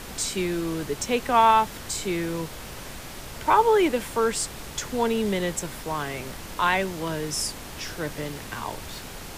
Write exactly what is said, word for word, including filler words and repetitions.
to the takeoff to probably the first twenty minutes of flying, I was tripping out.